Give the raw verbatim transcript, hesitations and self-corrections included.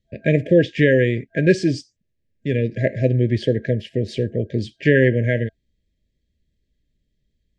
And of course, Jerry, and this is, you know, how, how the movie sort of comes full circle, because Jerry, when having